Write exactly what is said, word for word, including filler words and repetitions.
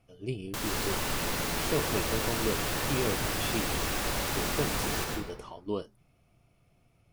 另一部作《社会沟通论》第二版是一种有更进一步的讨论。